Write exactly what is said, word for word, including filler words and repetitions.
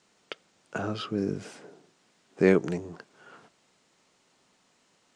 as with the opening